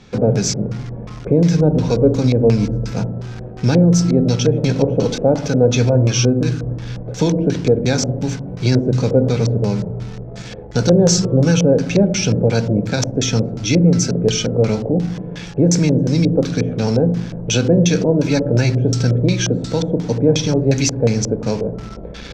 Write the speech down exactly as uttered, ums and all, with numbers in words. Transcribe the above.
barbarzyzmu, piętna duchowego niewolnictwa, mając jednocześnie oczy otwarte na działanie żywych, twórczych pierwiastków językowego rozwoju. Natomiast w numerze pierwszym poradnika z tysiąc dziewięćset pierwszego roku jest między innymi podkreślone, że będzie on w jak najprzystępniejszy sposób objaśniał zjawiska językowe.